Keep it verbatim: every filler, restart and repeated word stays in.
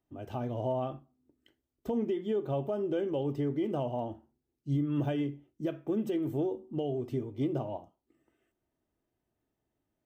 唔係太過苛刻。通牒要求軍隊無條件投降，而唔係日本政府無條件投降。